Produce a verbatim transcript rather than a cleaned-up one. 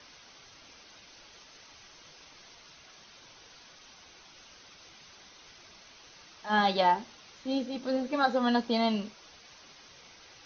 Ah, ya. Sí, sí, pues es que más o menos tienen